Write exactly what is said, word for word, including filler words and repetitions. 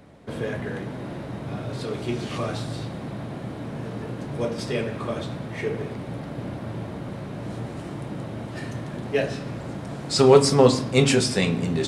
factory, uh, so we keep the costs what the standard cost should be. Yes? So what's the most interesting industry?